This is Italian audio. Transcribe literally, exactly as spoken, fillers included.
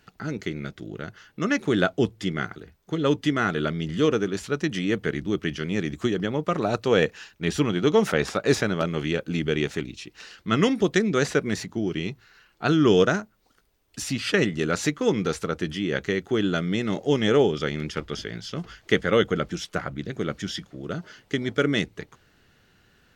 anche in natura, non è quella ottimale. Quella ottimale, la migliore delle strategie per i due prigionieri di cui abbiamo parlato è nessuno dei due confessa e se ne vanno via liberi e felici. Ma non potendo esserne sicuri, allora si sceglie la seconda strategia, che è quella meno onerosa in un certo senso, che però è quella più stabile, quella più sicura, che mi permette